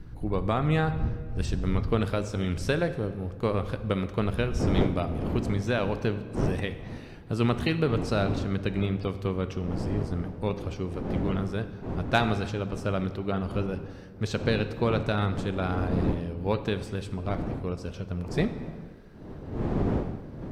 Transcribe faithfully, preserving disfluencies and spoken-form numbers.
קובה במיה, זה שבמתכון אחד שמים סלק ובמתכון אחר שמים במיה. חוץ מזה הרוטב זהה. אז הוא מתחיל בבצל שמתגנים טוב טוב עד שהוא מזיז, זה מאוד חשוב הטיגון הזה. הטעם הזה של הבצל המתוגן אחרי זה משפר את כל הטעם של הרוטב סלש מרק, כל זה שאתם רוצים.